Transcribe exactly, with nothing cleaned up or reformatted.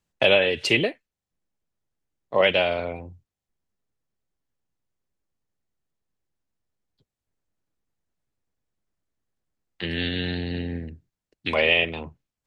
¿Era de Chile o era... Mm, bueno.